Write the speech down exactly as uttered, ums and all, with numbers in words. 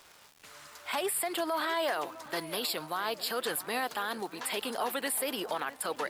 Hey Central Ohio! The nationwide Children's Marathon will be taking over the city on October